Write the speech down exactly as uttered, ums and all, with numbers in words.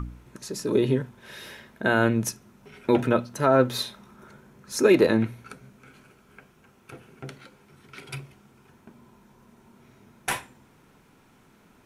This is the way here. And open up the tabs, slide it in.